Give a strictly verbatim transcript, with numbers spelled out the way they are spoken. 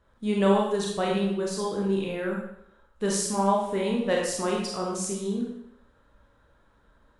You know of this biting whistle in the air, this small thing that smites unseen?